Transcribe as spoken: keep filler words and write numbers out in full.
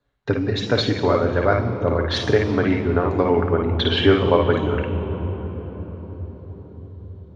També està situada a llevant de l'extrem meridional de la urbanització de la Penyora.